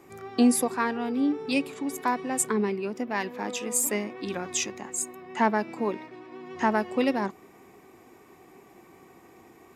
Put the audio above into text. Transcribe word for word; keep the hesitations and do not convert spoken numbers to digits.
این سخنرانی یک روز قبل از عملیات والفجر سه ایراد شده است. توکل، توکل بر